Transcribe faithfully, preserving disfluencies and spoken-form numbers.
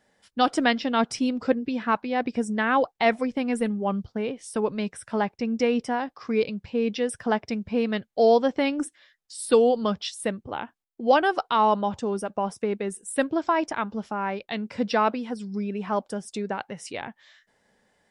Not to mention our team couldn't be happier because now everything is in one place. So it makes collecting data, creating pages, collecting payment, all the things so much simpler. One of our mottos at Boss Babe is simplify to amplify, and Kajabi has really helped us do that this year.